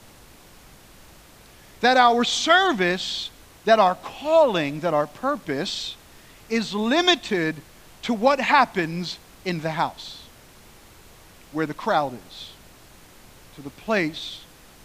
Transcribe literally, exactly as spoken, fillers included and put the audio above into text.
That our service, that our calling, that our purpose is limited to what happens in the house, where the crowd is, to the place